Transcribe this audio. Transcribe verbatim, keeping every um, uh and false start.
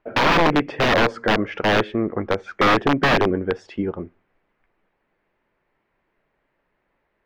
Alle Militärausgaben streichen und das Geld in Bildung investieren.